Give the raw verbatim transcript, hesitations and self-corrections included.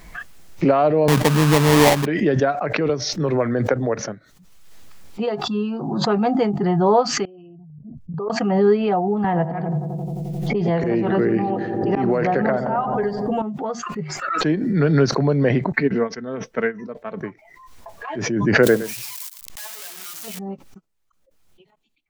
Claro, a mí también ya me dio hambre. ¿Y allá a qué horas normalmente almuerzan? Sí, aquí usualmente entre doce, doce, mediodía, una de la tarde. Sí, ya okay, esas horas pues, uno, digamos, igual que acá. Almorzado, pero es como un postre. Sí, no, no es como en México que lo hacen a las tres de la tarde. Sí, es diferente. Perfecto.